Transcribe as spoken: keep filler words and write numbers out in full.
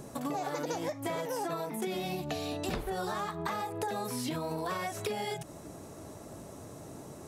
Doit l'état de santé, il fera attention à ce que